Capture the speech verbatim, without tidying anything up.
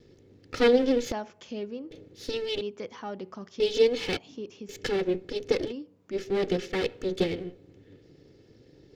Calling himself Kevin, he related how the Caucasian had hit his car repeatedly before the fight began.